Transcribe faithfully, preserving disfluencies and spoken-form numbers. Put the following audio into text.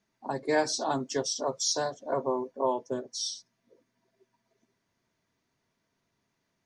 I guess I'm just upset about all this.